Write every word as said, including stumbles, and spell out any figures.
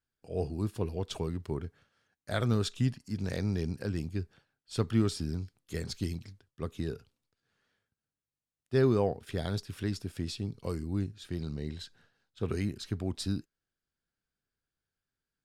overhovedet får lov at trykke på det. Er der noget skidt i den anden ende af linket, så bliver siden ganske enkelt blokeret. Derudover fjernes de fleste phishing og øvrige svindelmails, så du ikke skal bruge tid